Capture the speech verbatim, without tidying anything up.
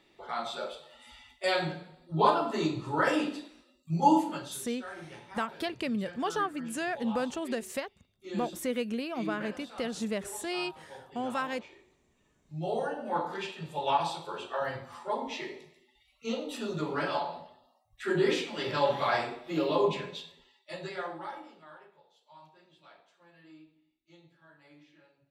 concepts. And one of the great movements c'est dans quelques minutes. Moi, j'ai envie de dire une bonne chose de faite. Bon, c'est réglé, on va arrêter de tergiverser, on va arrêter. More and more Christian philosophers are encroaching into the realm traditionally held by theologians, and they are writing articles on things like Trinity, incarnation,